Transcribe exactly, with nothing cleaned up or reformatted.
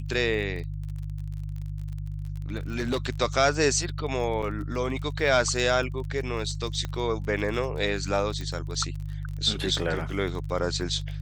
entre lo lo que tú acabas de decir, como lo único que hace algo que no es tóxico o veneno es la dosis, algo así. Eso, Sí, eso creo claro. que lo dijo Paracelso.